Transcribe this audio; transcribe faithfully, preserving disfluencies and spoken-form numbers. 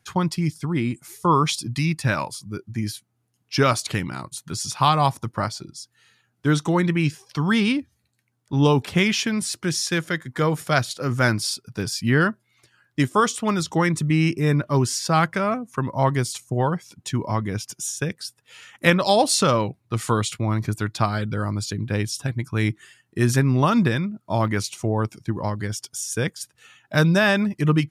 twenty-three first details. That these just came out. So this is hot off the presses. There's going to be three location-specific GoFest events this year. The first one is going to be in Osaka from August fourth to August sixth. And also the first one, because they're tied, they're on the same dates technically, is in London, August fourth through August sixth. And then it'll be